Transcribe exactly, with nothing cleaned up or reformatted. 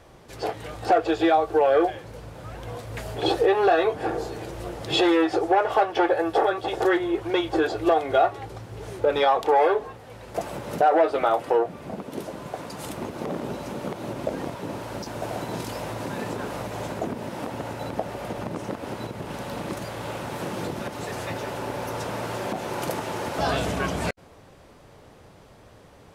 such as the Ark Royal. In length, she is one hundred twenty-three metres longer than the Ark Royal. That was a mouthful.